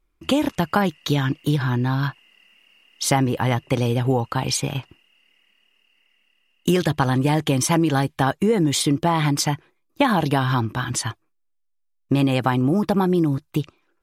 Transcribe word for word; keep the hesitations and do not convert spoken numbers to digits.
Kerta kaikkiaan ihanaa, Sämi ajattelee ja huokaisee. Iltapalan jälkeen Sämi laittaa yömyssyn päähänsä ja harjaa hampaansa. Menee vain muutama minuutti